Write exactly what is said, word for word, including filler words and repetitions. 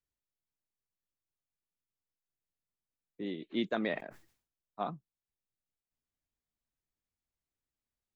Y, y también, ah,